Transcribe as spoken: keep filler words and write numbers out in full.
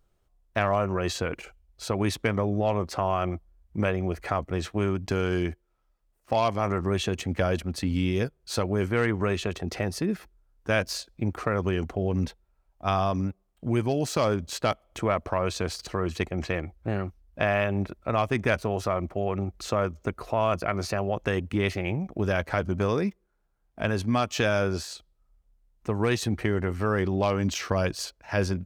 our own research. So we spend a lot of time meeting with companies. We would do five hundred research engagements a year. So we're very research intensive. That's incredibly important. Um, we've also stuck to our process through thick and thin. Yeah. And and I think that's also important, so the clients understand what they're getting with our capability. And as much as the recent period of very low interest rates has